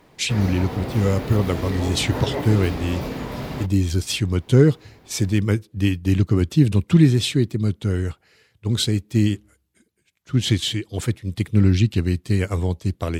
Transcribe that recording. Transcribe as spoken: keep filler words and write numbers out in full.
Chez nous, les locomotives ont peur d'avoir des essieux porteurs et des, et des essieux moteurs. C'est des, des, des locomotives dont tous les essieux étaient moteurs. Donc ça a été, tout c'est, c'est en fait une technologie qui avait été inventée par les,